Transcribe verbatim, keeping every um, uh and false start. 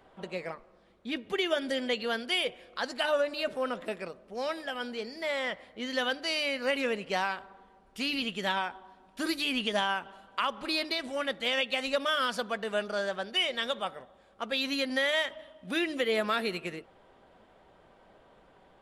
கேட்கலாம். இப்படி வந்து இன்னைக்கு வந்து அதுக்காக வேண்டிய போனை கேட்கறது. போன்ல வந்து என்ன, இதுல வந்து ரேடியோ இருக்கா, டிவி இருக்குதா, திருச்சி இருக்குதா, அப்படி என்றே போனை தேவைக்கு அதிகமாக ஆசைப்பட்டு வேண்டதை வந்து நாங்கள் பார்க்குறோம். அப்போ இது என்ன வீண் விரயமாக இருக்குது.